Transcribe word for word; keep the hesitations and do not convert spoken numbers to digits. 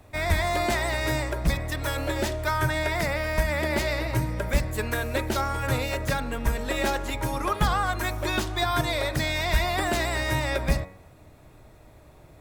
विच ननकाणे विच ननकाणे जन्म लिया जी गुरु नानक प्यारे ने।